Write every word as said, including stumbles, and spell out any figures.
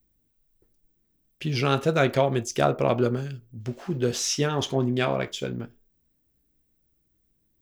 Puis j'entends dans le corps médical probablement beaucoup de sciences qu'on ignore actuellement.